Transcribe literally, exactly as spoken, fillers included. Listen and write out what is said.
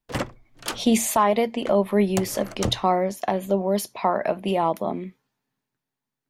He cited the overuse of guitars as the worst part of the album.